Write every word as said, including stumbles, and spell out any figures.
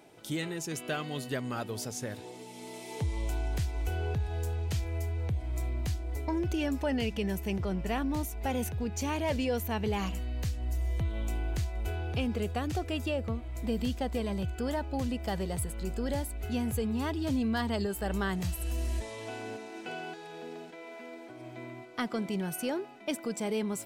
¿Quiénes estamos llamados a ser? Un tiempo en el que nos encontramos para escuchar a Dios hablar. Entre tanto que llego, dedícate a la lectura pública de las Escrituras y a enseñar y animar a los hermanos. A continuación, escucharemos